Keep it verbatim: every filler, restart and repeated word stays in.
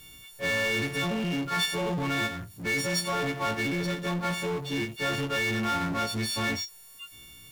Missões.